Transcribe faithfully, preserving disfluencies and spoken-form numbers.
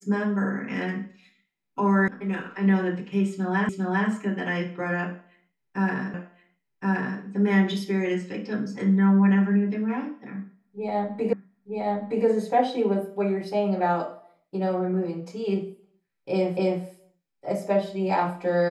member. And or you know, I know that the case in Alaska, in Alaska that I brought up, uh, uh, the man just buried his victims, and no one ever knew they were out there. Yeah, because yeah, because especially with what you're saying about, you know, removing teeth, if if especially after